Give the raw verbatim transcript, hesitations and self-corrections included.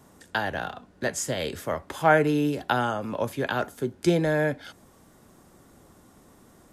at a, let's say for a party, um, or if you're out for dinner,